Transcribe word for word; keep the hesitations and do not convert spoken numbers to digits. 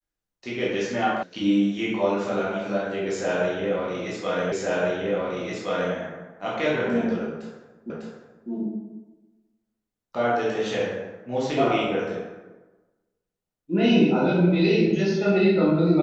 ठीक है, जिसमें आप कि ये कॉल फलानी-फलानी जगह से आ रही है और ये इस बारे में से आ रही है और ये इस बारे में है। आप क्या करते हैं हुँ। तुरंत? हुँ। काट देते हैं शायद, मोस्टली लोग हाँ। यही करते हैं। नहीं, अगर मेरे इंटरेस्ट का मेरी कंपनी